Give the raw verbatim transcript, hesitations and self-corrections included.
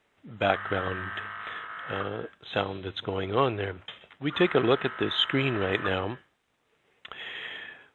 background uh, sound that's going on there. We take a look at the screen right now.